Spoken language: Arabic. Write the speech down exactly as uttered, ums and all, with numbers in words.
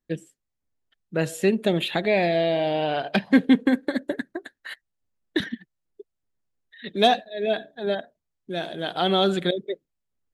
بس بس انت مش حاجة. لا لا لا لا لا، انا قصدي كلام.